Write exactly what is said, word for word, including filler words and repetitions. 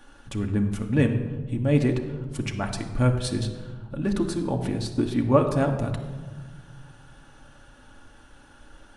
To a limb from limb, he made it, for dramatic purposes, a little too obvious that he worked out that